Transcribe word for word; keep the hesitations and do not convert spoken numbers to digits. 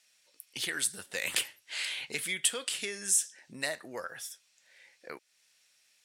here's the thing. If you took his net worth,